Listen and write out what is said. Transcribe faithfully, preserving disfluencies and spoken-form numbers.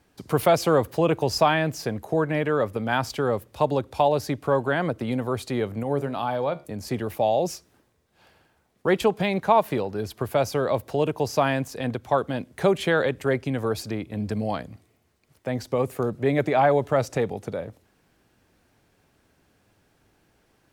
Professor of Political Science and coordinator of the Master of Public Policy program at the University of Northern Iowa in Cedar Falls. Rachel Payne-Caulfield is Professor of Political Science and Department Co-Chair at Drake University in Des Moines. Thanks both for being at the Iowa Press table today.